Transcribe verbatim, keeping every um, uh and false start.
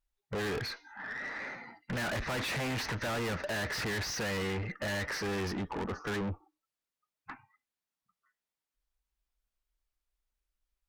There it is. Now if I change the value of x here, say x is equal to three,